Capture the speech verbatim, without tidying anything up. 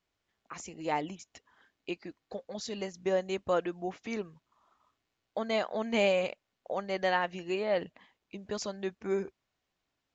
assez réaliste et que quand on se laisse berner par de beaux films, on est, on est, on est dans la vie réelle. Une personne ne peut